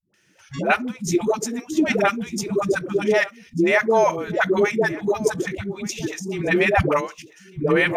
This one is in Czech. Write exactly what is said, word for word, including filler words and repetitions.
Rantující důchodce, ty musí být rantující důchodce, protože ty jako takovej ten důchodce překypující štěstím nevědá proč, to je